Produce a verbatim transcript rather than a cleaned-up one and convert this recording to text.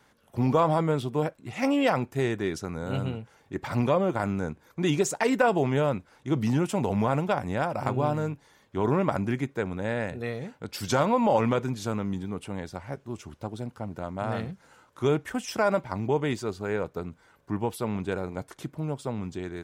공감하면서도 행위 양태에 대해서는 이 반감을 갖는. 근데 이게 쌓이다 보면 이거 민주노총 너무하는 거 아니야? 라고 음. 하는 여론을 만들기 때문에 네. 주장은 뭐 얼마든지 저는 민주노총에서 해도 좋다고 생각합니다만 네. 그걸 표출하는 방법에 있어서의 어떤 불법성 문제라든가 특히 폭력성 문제에